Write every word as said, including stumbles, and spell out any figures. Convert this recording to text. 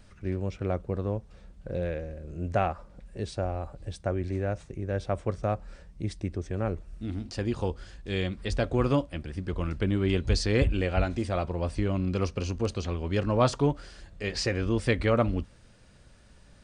suscribimos el acuerdo eh, da esa estabilidad y da esa fuerza institucional. Uh-huh. Se dijo, eh, este acuerdo, en principio con el P N V y el P S E, le garantiza la aprobación de los presupuestos al gobierno vasco. Eh, se deduce que ahora...